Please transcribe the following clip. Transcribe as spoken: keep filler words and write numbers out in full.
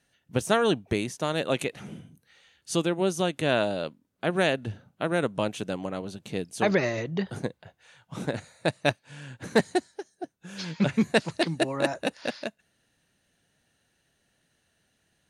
but it's not really based on it. Like it. So there was like a. I read. I read a bunch of them when I was a kid. So I read. Fucking Borat.